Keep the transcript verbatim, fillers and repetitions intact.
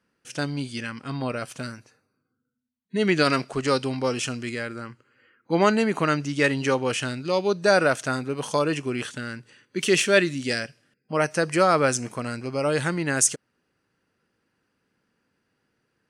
رفتم میگیرم، اما رفتند. نمیدانم کجا دنبالشان بگردم. گمان نمی کنم دیگر اینجا باشند. لابد در رفتند و به خارج گریختند، به کشوری دیگر. مرتب جا عوض می کنند و برای همین است که